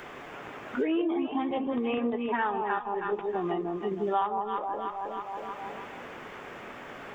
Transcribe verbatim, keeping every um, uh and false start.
Green intended to name the town after this woman, who belonged to us.